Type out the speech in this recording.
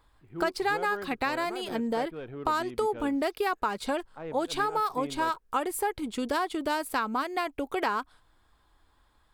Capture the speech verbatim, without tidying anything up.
કચરાના ખટારાની અંદર પાલતુ ભંડકીયા પાછળ ઓછામાં ઓછા અડસઠ જુદા જુદા સામાનના ટુકડા